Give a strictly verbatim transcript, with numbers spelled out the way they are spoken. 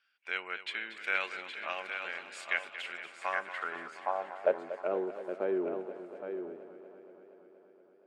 There were two thousand armed men scattered through the palm trees at El Fayum.